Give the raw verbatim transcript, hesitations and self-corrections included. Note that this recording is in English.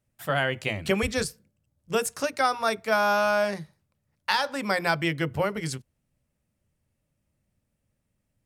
for Harry Kane. Can we just let's click on like uh, Adley might not be a good point because